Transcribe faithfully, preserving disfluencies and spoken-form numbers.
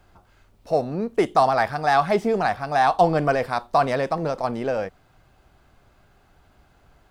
ผมติดต่อมาหลายครั้งแล้วให้ชื่อมาหลายครั้งแล้วเอาเงินมาเลยครับตอนนี้เลยต้องเดินตอนนี้เลย